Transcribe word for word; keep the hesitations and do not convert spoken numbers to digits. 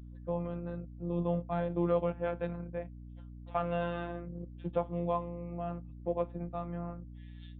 그러면은 노동파에 노력을 해야 되는데, 자는 진짜 건강만 확보가 된다면